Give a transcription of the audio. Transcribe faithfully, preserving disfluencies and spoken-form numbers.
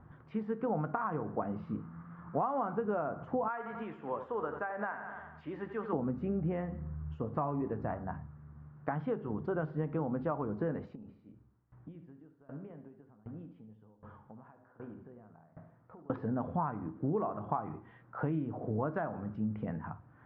其实跟我们大有关系。往往这个出埃及记所受的灾难，其实就是我们今天所遭遇的灾难。感谢主，这段时间跟我们教会有这样的信息，一直就是在面对这场的疫情的时候，我们还可以这样来透过神的话语，古老的话语，可以活在我们今天哈。